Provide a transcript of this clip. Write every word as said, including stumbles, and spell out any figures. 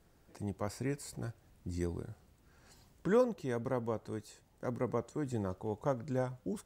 это непосредственно делаю. Пленки обрабатывать, обрабатываю одинаково, как для узких